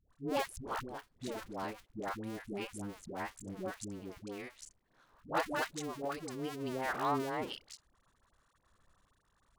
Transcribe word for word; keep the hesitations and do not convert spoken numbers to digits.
Yes, Papa, she replied, dropping her face on his breast and bursting into tears. What kept you going to leave me there all night?